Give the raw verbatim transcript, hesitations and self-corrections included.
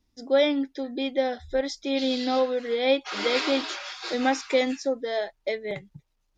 It's going to be the first year in over eight decades. We must cancel the event.